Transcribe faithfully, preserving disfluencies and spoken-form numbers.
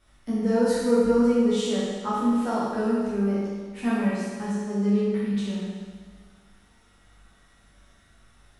And those who were building the ship often felt going through it tremors as of a living creature.